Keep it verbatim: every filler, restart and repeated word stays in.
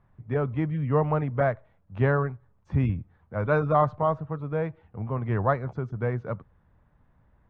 They'll give you your money back guaranteed. Now, that is our sponsor for today, and we're going to get right into today's episode.